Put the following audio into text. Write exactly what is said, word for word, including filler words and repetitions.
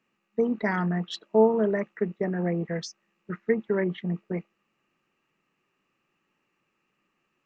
They damaged all electric generators, refrigeration equipment.